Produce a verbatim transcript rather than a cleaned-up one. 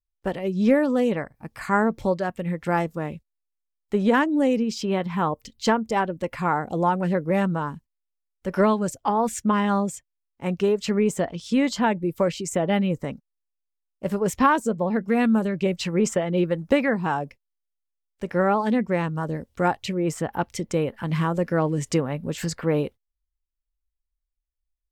But a year later, a car pulled up in her driveway. The young lady she had helped jumped out of the car along with her grandma. The girl was all smiles and gave Teresa a huge hug before she said anything. If it was possible, her grandmother gave Teresa an even bigger hug. The girl and her grandmother brought Teresa up to date on how the girl was doing, which was great.